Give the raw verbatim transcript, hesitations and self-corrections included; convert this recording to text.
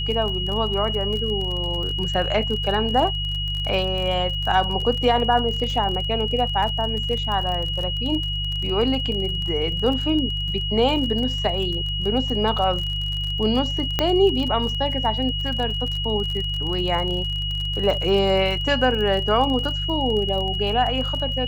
كده واللي هو بيقعد يعملوا مسابقات والكلام ده. آه، طب ما كنت يعني بعمل سيرش على المكان وكده، فقعدت اعمل سيرش على الدلافين. بيقول لك ان الد- الدولفين بتنام بنص عين، بنص دماغ قصدي، والنص التاني بيبقى مستيقظ عشان تقدر تطفو وتت... ويعني لا، آه، تقدر تعوم وتطفو، ولو جاي لها اي خطر تقدر